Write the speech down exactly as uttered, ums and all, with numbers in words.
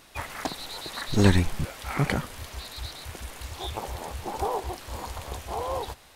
Living. Okay.